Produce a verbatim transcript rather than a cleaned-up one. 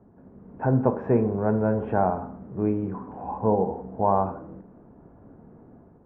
Tan Tock Seng Run Run Shaw Lui Hah Wah